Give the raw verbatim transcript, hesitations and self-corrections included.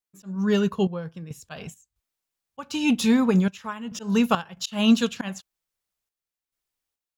some really cool work in this space. What do you do when you're trying to deliver a change or transformation